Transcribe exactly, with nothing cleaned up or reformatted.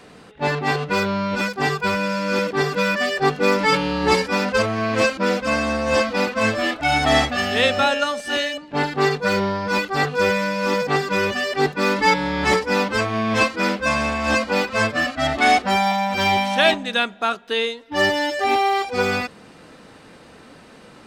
Et balancer scendi d'un parte